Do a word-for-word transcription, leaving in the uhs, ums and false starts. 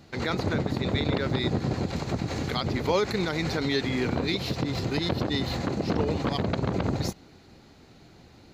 Ein ganz klein bisschen weniger weht. Gerade die Wolken da hinter mir, die richtig, richtig Sturm machen.